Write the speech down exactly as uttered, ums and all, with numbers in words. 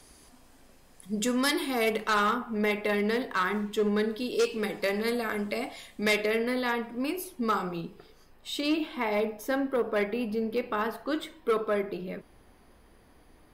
Jumman had uh maternal aunt, Jumman की एक maternal aunt है, मैटरनल आंट मीन्स मामी। शी हैड सम प्रॉपर्टी, जिनके पास कुछ प्रॉपर्टी है।